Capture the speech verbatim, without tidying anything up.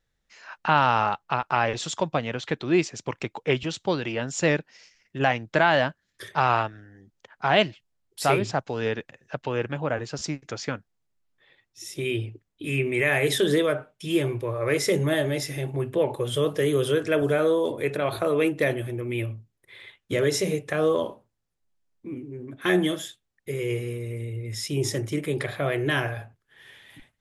a, a- a esos compañeros que tú dices, porque co- ellos podrían ser la entrada a, mm, a él, ¿sabes? Sí, A poder, a poder mejorar esa situación. sí. Y mirá, eso lleva tiempo. A veces nueve meses es muy poco. Yo te digo, yo he laburado, he trabajado veinte años en lo mío. Y a veces he estado mm, años eh, sin sentir que encajaba en nada.